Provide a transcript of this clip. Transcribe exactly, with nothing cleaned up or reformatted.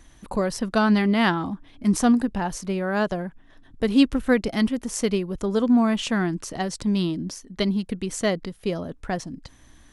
of course, have gone there now, in some capacity or other, but he preferred to enter the city with a little more assurance as to means than he could be said to feel at present.